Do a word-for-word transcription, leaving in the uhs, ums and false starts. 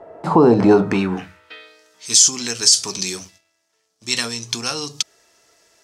Hijo del Dios vivo. Jesús le respondió: Bienaventurado tú